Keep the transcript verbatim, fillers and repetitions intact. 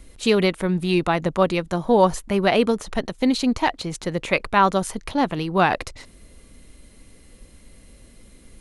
Shielded from view by the body of the horse, they were able to put the finishing touches to the trick Baldos had cleverly worked.